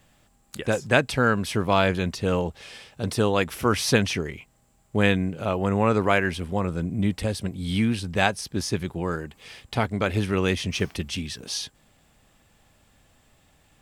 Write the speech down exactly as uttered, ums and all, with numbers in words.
Yes. That that term survived until until like first century, when uh, when one of the writers of one of the New Testament used that specific word, talking about his relationship to Jesus.